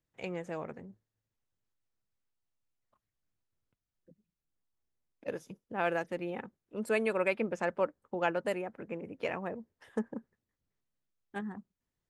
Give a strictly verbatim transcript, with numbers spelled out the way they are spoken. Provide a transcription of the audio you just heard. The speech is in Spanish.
en ese orden. Pero sí, la verdad sería un sueño. Creo que hay que empezar por jugar lotería porque ni siquiera juego. Ajá.